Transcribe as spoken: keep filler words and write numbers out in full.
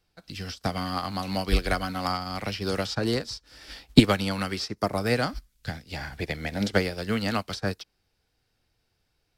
i jo estava amb el mòbil gravant a la regidora Sallés i venia una bici per darrere, que ja evidentment ens veia de lluny, eh, en el passeig.